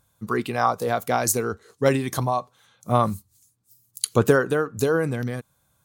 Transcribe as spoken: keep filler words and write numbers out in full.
breaking out. They have guys that are ready to come up. Um, but they're, they're, they're in there, man.